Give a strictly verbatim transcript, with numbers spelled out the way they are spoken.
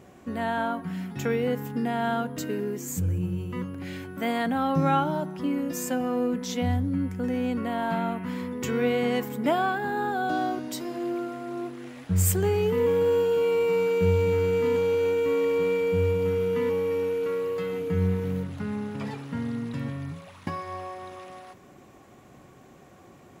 now, drift now to sleep. Then I'll rock you so gently now, drift now to sleep.